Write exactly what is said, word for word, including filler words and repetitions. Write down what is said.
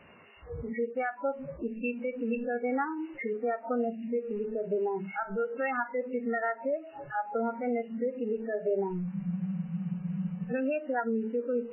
फिर से आपको इसी पे क्लिक कर देना, फिर से आपको नेक्स्ट पे क्लिक कर देना। अब दोस्तों यहाँ पे टिक लगा के आपको यहाँ पे नेक्स्ट पे क्लिक कर देना है। फिर आप नीचे को